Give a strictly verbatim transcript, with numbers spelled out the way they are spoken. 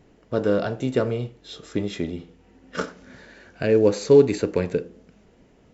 but the aunty tell me s~ finish already I was so disappointed